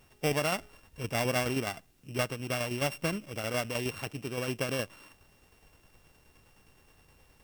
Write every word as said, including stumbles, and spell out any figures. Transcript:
obra, eta obra hori ba, joaten dira idazten, eta gero behar jakiteko baita ere